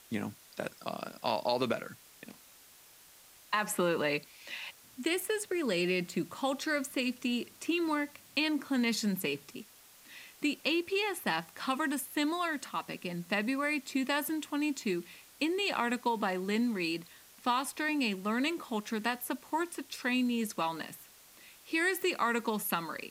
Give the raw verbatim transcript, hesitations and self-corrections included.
you know, that uh, all, all the better. You know? Absolutely. This is related to culture of safety, teamwork, and clinician safety. The A P S F covered a similar topic in February two thousand twenty-two in the article by Lynn Reed, Fostering a Learning Culture that Supports a Trainee's Wellness. Here is the article summary.